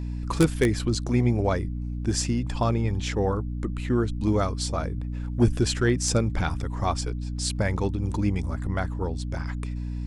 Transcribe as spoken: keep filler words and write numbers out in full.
The cliff face was gleaming white, the sea tawny inshore but purest blue outside, with the straight sun path across it, spangled and gleaming like a mackerel's back.